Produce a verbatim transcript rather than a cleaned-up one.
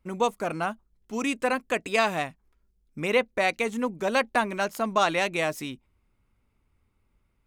ਅਨੁਭਵ ਕਰਨਾ ਪੂਰੀ ਤਰ੍ਹਾਂ ਘਟੀਆ ਹੈ। ਮੇਰੇ ਪੈਕੇਜ ਨੂੰ ਗ਼ਲਤ ਢੰਗ ਨਾਲ ਸੰਭਾਲਿਆ ਗਿਆ ਸੀ।